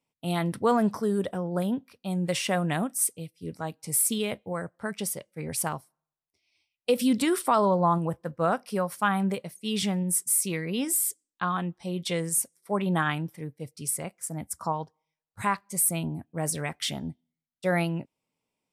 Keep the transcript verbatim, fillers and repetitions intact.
And we'll include a link in the show notes if you'd like to see it or purchase it for yourself. If you do follow along with the book, you'll find the Ephesians series on pages forty-nine through fifty-six, and it's called Practicing Resurrection. During